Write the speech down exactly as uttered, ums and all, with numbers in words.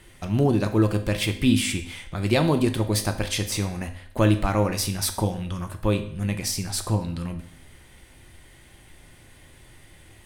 dal mood, da quello che percepisci, ma vediamo dietro questa percezione quali parole si nascondono, che poi non è che si nascondono.